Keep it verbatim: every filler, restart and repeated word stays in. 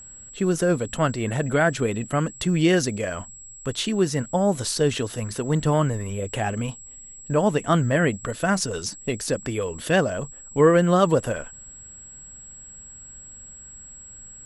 She was over twenty and had graduated from it two years ago, but she was in all the social things that went on in the academy, and all the unmarried professors, except the old fellow, were in love with her.